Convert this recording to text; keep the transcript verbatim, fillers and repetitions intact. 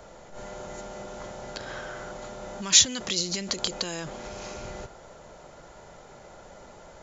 машина президента китая